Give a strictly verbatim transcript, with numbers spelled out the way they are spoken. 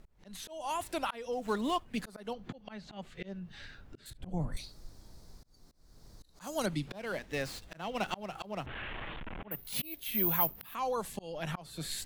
And so often I overlook because I don't put myself in the story. I want to be better at this, and I want to I want to I want to I want to teach you how powerful and how sustainable